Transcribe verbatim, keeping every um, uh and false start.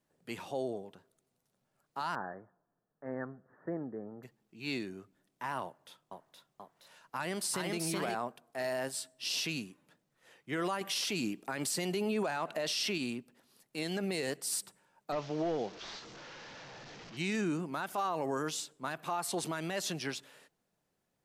Behold, I am sending you out. out, out. I am sending I am you sending out as sheep. You're like sheep. I'm sending you out as sheep in the midst of wolves. You, my followers, my apostles, my messengers,